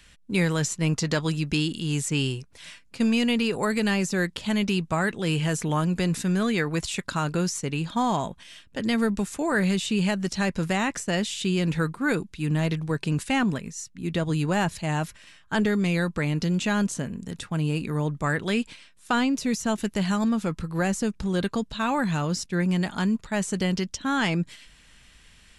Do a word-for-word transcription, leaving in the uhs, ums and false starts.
You're listening to W B E Z. Community organizer Kennedy Bartley has long been familiar with Chicago City Hall, but never before has she had the type of access she and her group, United Working Families, U W F, have under Mayor Brandon Johnson. The twenty-eight-year-old Bartley finds herself at the helm of a progressive political powerhouse during an unprecedented time